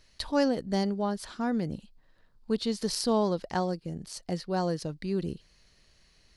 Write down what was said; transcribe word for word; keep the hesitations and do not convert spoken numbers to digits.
Toilet then wants harmony, which is the soul of elegance as well as of beauty.